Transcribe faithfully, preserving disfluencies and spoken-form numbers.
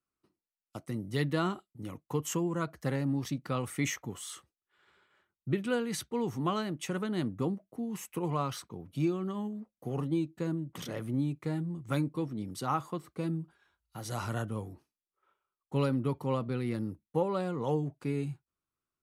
A ten děda měl kocoura, kterému říkal Fiškus. Bydleli spolu v malém červeném domku s truhlářskou dílnou, kurníkem, dřevníkem, venkovním záchodkem a zahradou. Kolem dokola byly jen pole, louky